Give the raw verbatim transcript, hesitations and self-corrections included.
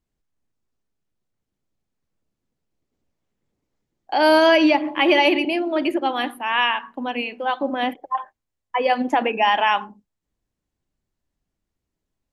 Eh iya, akhir-akhir ini emang lagi suka masak. Kemarin itu aku masak ayam cabai garam.